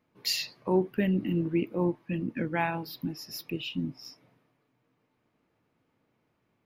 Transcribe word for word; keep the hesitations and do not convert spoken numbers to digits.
open and reopen aroused my suspicions.